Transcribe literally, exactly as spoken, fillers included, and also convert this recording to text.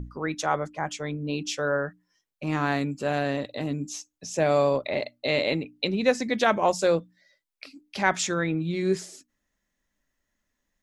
great job of capturing nature. And, uh, and so, and, and he does a good job also c- capturing youth